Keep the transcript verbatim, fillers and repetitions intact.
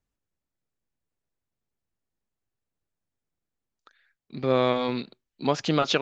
Bah, moi, ce qui m'attire